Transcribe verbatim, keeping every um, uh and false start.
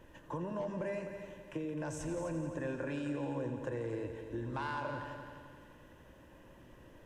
con un hombre que nació entre el río, entre el mar,